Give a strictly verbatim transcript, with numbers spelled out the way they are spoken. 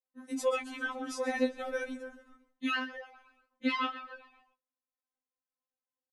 Until I came out recently, I didn't know that either. Yeah. Yeah.